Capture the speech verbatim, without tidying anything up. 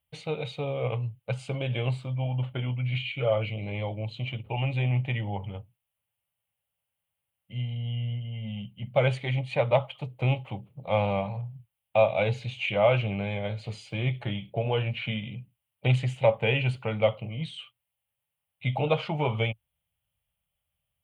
essa essa essa semelhança do do período de estiagem, né, em algum sentido, pelo menos aí no interior, né. E e parece que a gente se adapta tanto a a a essa estiagem, né, a essa seca e como a gente pensa em estratégias para lidar com isso, que quando a chuva vem